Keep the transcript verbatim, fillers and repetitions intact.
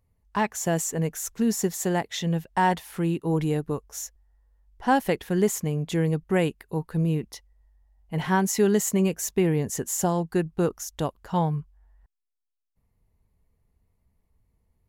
Access an exclusive selection of ad-free audiobooks, perfect for listening during a break or commute. Enhance your listening experience at sol good books dot com.